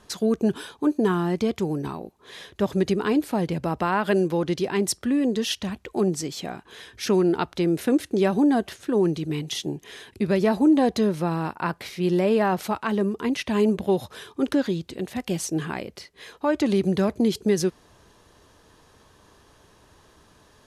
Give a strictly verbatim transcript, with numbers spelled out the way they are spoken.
Routen und nahe der Donau. Doch mit dem Einfall der Barbaren wurde die einst blühende Stadt unsicher. Schon ab dem fünften Jahrhundert flohen die Menschen. Über Jahrhunderte war Aquileia vor allem ein Steinbruch und geriet in Vergessenheit. Heute leben dort nicht mehr so